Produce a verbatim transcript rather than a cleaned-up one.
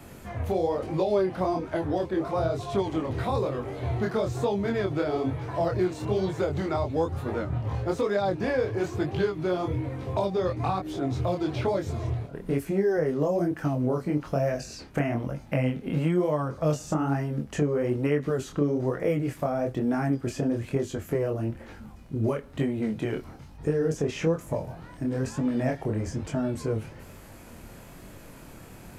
for low-income and working-class children of color, because so many of them are in schools that do not work for them. And so the idea is to give them other options, other choices. If you're a low-income working-class family and you are assigned to a neighborhood school where eighty-five to ninety percent of the kids are failing, what do you do? There is a shortfall and there's some inequities in terms of